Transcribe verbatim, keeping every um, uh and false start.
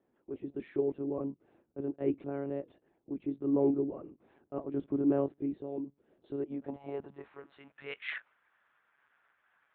which is the shorter one, and an A clarinet, which is the longer one. Uh, I'll just put a mouthpiece on so that you can hear the difference in pitch.